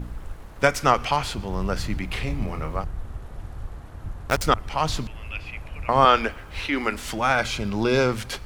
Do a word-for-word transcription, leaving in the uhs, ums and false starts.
That's not possible unless he became one of us. That's not possible unless he put on human flesh and lived